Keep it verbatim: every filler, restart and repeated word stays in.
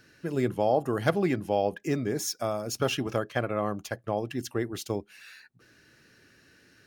involved or heavily involved in this, uh, especially with our Canadarm technology. It's great we're still